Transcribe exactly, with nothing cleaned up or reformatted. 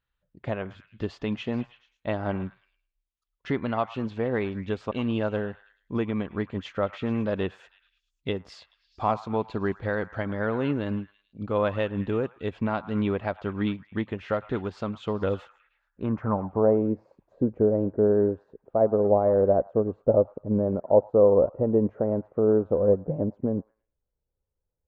kind of distinction, and treatment options vary, just like any other ligament reconstruction, that if it's possible to repair it primarily, then go ahead and do it. If not, then you would have to re reconstruct it with some sort of internal brace, suture anchors, fiber wire, that sort of stuff, and then also tendon transfers or advancement